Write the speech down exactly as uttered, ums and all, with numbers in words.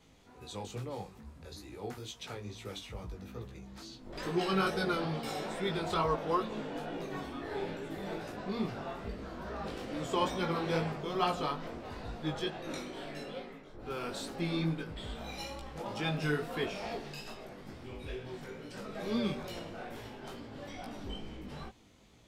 It is also known as the oldest Chinese restaurant in the Philippines. Subukan natin ang sweet and sour pork. Mm. Yung sauce niya ganun din. Yung lasa, legit. The steamed ginger fish. Mm.